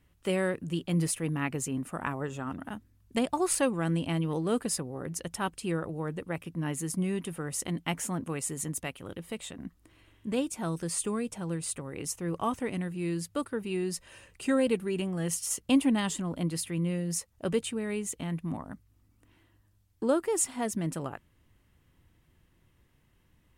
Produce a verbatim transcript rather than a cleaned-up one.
They're the industry magazine for our genre. They also run the annual Locus Awards, a top-tier award that recognizes new, diverse, and excellent voices in speculative fiction. They tell the storyteller's stories through author interviews, book reviews, curated reading lists, international industry news, obituaries, and more. Locus has meant a lot